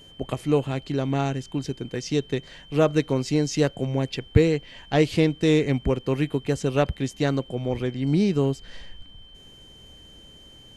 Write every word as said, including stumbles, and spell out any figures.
Boca Floja, Aquilamar, School setenta y siete, rap de conciencia como H P, hay gente en Puerto Rico que hace rap cristiano como Redimidos.